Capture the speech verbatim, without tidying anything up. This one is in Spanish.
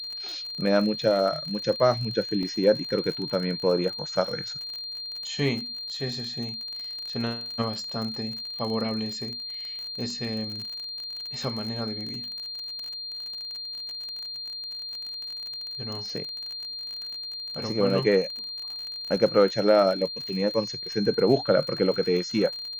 Me da mucha, mucha paz, mucha felicidad y creo que tú también podrías gozar de eso. Sí, sí, sí, sí. Suena bastante favorable ese, ese, esa manera de vivir. Pero, Sí. pero Así que bueno, hay bueno, que, hay que aprovechar la, la oportunidad cuando se presente, pero búscala, porque lo que te decía,